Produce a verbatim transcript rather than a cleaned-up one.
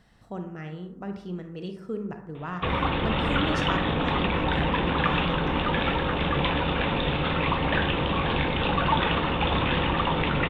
คนไหมบางทีมันไม่ได้ขึ้นแบบหรือว่ามันขึ้นไม่ชัดหรือว่า